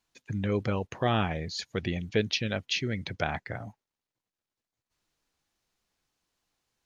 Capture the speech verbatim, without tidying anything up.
the Nobel Prize for the invention of chewing tobacco.